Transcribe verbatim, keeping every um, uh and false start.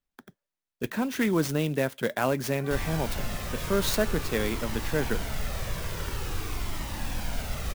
The country was named after Alexander Hamilton, the first Secretary of the Treasury.